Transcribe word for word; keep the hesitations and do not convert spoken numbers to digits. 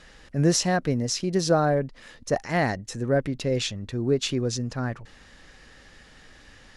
and this happiness he desired to add to the reputation to which he was entitled.